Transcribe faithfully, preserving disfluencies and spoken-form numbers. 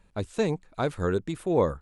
I think I've heard it before.